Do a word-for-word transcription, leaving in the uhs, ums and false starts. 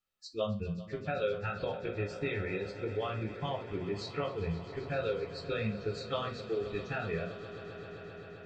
London, Capello has offered his theory as to why Lukaku is struggling. Capello explained to Sky Sport Italia,